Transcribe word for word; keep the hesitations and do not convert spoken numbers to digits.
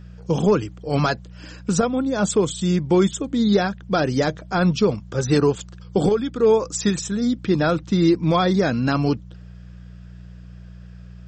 غالب آمد. زمانی اساسی با حساب یک بر یک انجام پذیرفت. غالب را سلسله پنالتی معین نمود.